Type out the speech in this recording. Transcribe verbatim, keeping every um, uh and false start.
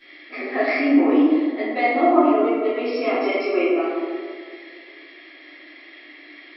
Cynhyrchu mwy yn benno o'r rhywun dyfeisiadau diweddar.